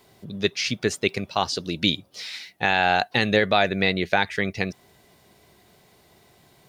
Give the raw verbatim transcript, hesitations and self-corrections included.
the cheapest they can possibly be. Uh, and thereby the manufacturing tends